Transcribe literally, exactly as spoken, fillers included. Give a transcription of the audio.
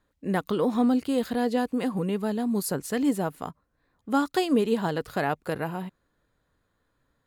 نقل و حمل کے اخراجات میں ہونے والا مسلسل اضافہ واقعی میری حالت خراب کر رہا ہے۔